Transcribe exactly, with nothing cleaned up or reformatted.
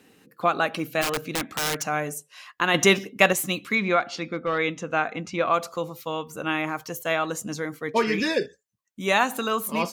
quite likely fail if you don't prioritize. And I did get a sneak preview, actually, Grigori, into that, into your article for Forbes. And I have to say, our listeners are in for a treat. Oh, you did? Yes, a little sneak awesome.